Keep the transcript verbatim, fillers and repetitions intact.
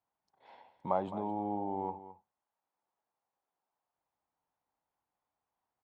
Mas no.